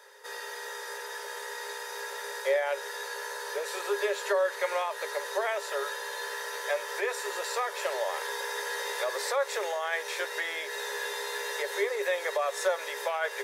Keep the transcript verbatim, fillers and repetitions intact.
And this is the discharge coming off the compressor, and this is the suction line. Now the suction line should be, if anything, about seventy-five degrees.